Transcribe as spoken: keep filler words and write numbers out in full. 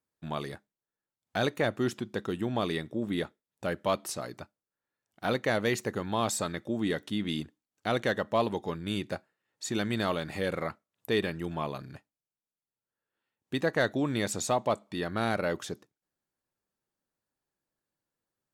jumalia. Älkää pystyttäkö jumalien kuvia tai patsaita. Älkää veistäkö maassanne kuvia kiviin, älkääkä palvoko niitä, sillä minä olen Herra, teidän Jumalanne. Pitäkää kunniassa sapatti ja määräykset,